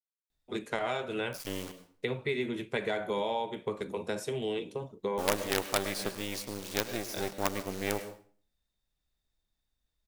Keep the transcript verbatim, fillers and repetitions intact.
complicado, né? Sim. Tem o perigo de pegar golpe, porque acontece muito golpe. Olha, eu falei sobre isso um dia desses aí com um amigo meu.